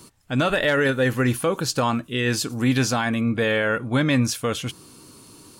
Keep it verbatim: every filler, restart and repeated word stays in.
Another area they've really focused on is redesigning their women's first responders